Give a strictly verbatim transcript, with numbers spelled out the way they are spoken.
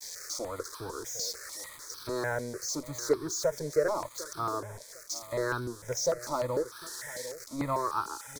excellent, of course. And so just get your stuff and get out. Um, and the subtitle, you know, I,